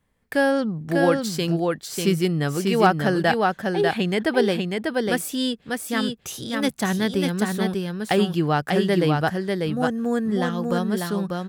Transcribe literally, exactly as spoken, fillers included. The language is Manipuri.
ꯕꯣꯔꯗꯁꯤꯡ ꯁꯤꯖꯤꯟꯅꯕꯒꯤ ꯋꯥꯈꯜꯗ ꯑꯩ ꯍꯩꯅꯗꯕ ꯂꯩ꯫ ꯃꯁꯤ ꯌꯥꯝ ꯊꯤꯅ ꯆꯥꯟꯅꯗꯦ ꯑꯃꯁꯨꯡ ꯑꯩꯒꯤ ꯋꯥꯈꯜꯗ ꯂꯩꯕ ꯃꯣꯟ ꯃꯣꯟ ꯂꯥꯎꯕ ꯑꯃꯁꯨꯡ